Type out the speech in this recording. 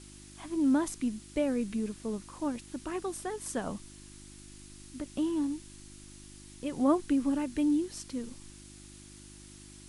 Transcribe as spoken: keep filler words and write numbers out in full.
Heaven must be very beautiful, of course. The Bible says so. But, Anne, it won't be what I've been used to.